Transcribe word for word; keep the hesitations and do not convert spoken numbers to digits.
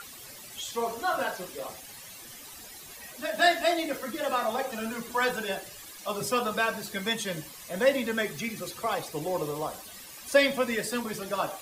struggle. None of that's of God. They, they, they need to forget about electing a new president of the Southern Baptist Convention, and they need to make Jesus Christ the Lord of their life. Same for the Assemblies of God.